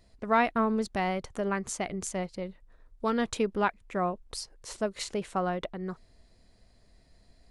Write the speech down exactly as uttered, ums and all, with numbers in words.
The right arm was bared, the lancet inserted. One or two black drops sluggishly followed, and nothing.